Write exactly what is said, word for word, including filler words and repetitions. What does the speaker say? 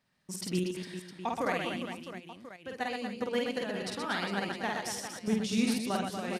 to be operating, but they believe that over time, like, that reduced blood flow